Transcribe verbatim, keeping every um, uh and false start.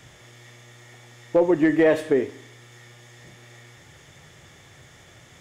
What would your guess be?